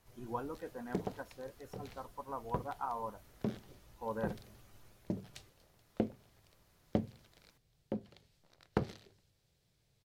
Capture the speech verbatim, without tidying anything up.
igual lo que tenemos que hacer es saltar por la borda ahora. Joder.